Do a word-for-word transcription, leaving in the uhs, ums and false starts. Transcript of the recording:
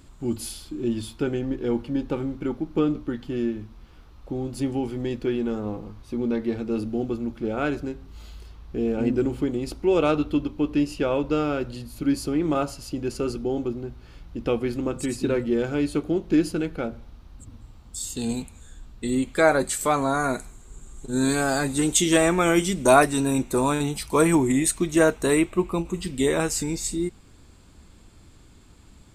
Putz, isso também me- é o que me estava me preocupando, porque com o desenvolvimento aí na Segunda Guerra das bombas nucleares, né? É, ainda não Uhum. foi nem explorado todo o potencial da, de destruição em massa, assim, dessas bombas, né? E talvez numa terceira Sim, guerra isso aconteça, né, cara? sim. E, cara, te falar, é, a gente já é maior de idade, né? Então a gente corre o risco de até ir pro campo de guerra, assim, se